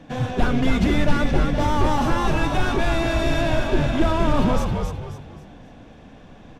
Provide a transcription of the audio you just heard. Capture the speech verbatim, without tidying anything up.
دم میگیرم با هر دمه یا حسن